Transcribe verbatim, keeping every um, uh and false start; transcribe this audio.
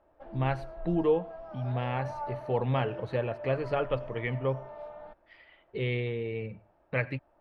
más puro y más eh, formal. O sea, las clases altas, por ejemplo, eh, practican